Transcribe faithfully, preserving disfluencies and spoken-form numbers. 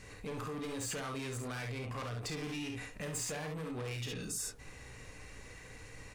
including Australia's lagging productivity and stagnant wages.